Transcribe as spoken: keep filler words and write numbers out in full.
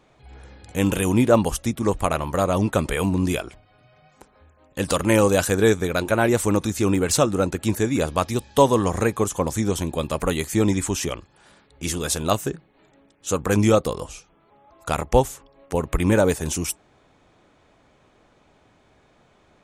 en reunir ambos títulos para nombrar a un campeón mundial. El torneo de ajedrez de Gran Canaria fue noticia universal durante quince días, batió todos los récords conocidos en cuanto a proyección y difusión, y su desenlace sorprendió a todos. Karpov, por primera vez en sus